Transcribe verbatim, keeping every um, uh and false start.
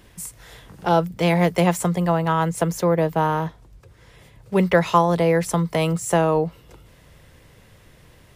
of there. They have something going on, some sort of uh, winter holiday or something. So